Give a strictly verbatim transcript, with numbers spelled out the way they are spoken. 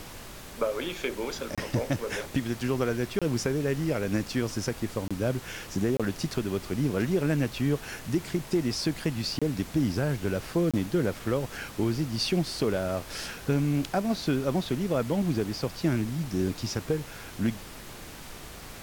Bah oui, il fait beau, ça le printemps, tout va bien. Puis vous êtes toujours dans la nature et vous savez la lire, la nature, c'est ça qui est formidable. C'est d'ailleurs le titre de votre livre, Lire la nature, décrypter les secrets du ciel, des paysages, de la faune et de la flore aux éditions Solar. Euh, avant, ce, avant ce livre, avant, vous avez sorti un livre qui s'appelle Le